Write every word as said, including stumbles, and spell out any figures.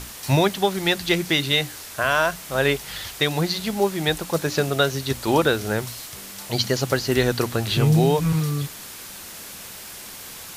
Um monte de movimento de R P G. Ah, olha aí. Tem um monte de movimento acontecendo nas editoras, né? A gente tem essa parceria Retropunk Jambô. Hum.